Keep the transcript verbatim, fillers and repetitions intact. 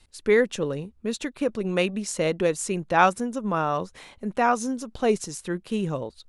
Spiritually, Mister Kipling may be said to have seen thousands of miles and thousands of places through keyholes.